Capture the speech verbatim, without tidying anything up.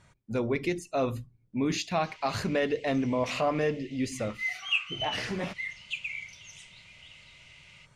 The wickets of Mushtaq Ahmed and Mohammad Yusuf. Ahmed.